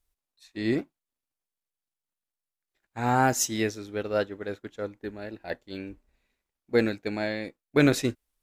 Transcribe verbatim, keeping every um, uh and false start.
Sí. Ah, sí, eso es verdad. Yo hubiera escuchado el tema del hacking. Bueno, el tema de... Bueno, sí.